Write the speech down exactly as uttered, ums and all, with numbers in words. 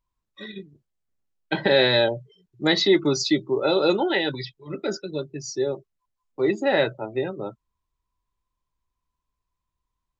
É, mas, tipo, tipo, eu, eu não lembro. Tipo, a única coisa que aconteceu. Pois é, tá vendo?